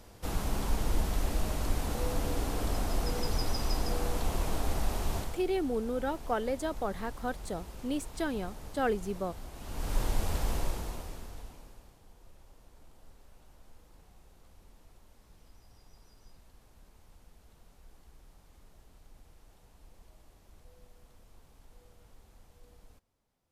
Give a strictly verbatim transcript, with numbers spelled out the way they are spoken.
ଏଥିରେ ମୁନୁର କଲେଜ ପଢ଼ା ଖର୍ଚ୍ଚ ନିଶ୍ଚୟ ଚଳିଯିବ।